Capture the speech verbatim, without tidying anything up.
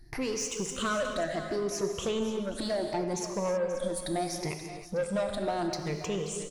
Priest, whose character had been so plainly revealed by this quarrel with his domestic, was not a man to their taste.